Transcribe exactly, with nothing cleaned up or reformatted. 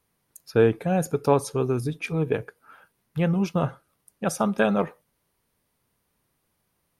Заикаясь, пытался возразить человек: – Мне нужно… Я сам тенор.